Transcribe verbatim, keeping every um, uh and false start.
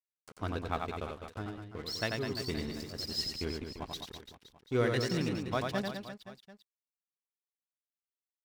on the topic of time for cyber resilience as a security posture. You are listening in the podcast